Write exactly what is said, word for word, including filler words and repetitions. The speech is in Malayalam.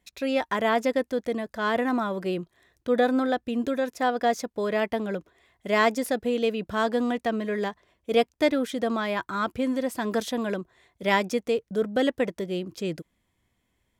രാഷ്ട്രീയ അരാജകത്വത്തിനു കാരണമാവുകയും തുടർന്നുള്ള പിന്തുടർച്ചാവകാശ പോരാട്ടങ്ങളും രാജ്യസഭയിലെ വിഭാഗങ്ങൾ തമ്മിലുള്ള രക്തരൂഷിതമായ ആഭ്യന്തര സംഘർഷങ്ങളും രാജ്യത്തെ ദുർബലപ്പെടുത്തുകയും ചെയ്തു.